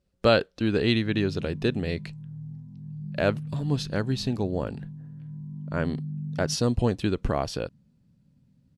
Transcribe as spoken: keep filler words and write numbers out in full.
But through the eighty videos that I did make, ev- almost every single one, I'm at some point through the process